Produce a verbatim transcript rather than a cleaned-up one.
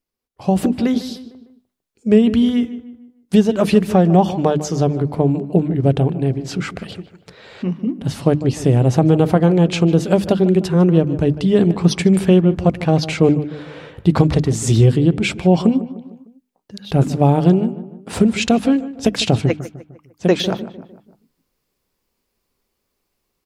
hoffentlich, maybe, wir sind auf jeden Fall nochmal zusammengekommen, um über Downton Abbey zu sprechen. Mhm. Das freut mich sehr. Das haben wir in der Vergangenheit schon des Öfteren getan. Wir haben bei dir im Kostüm-Fable-Podcast schon die komplette Serie besprochen. Das, das waren fünf Staffeln? Sechs Staffeln. Sechs, Sechs Staffeln.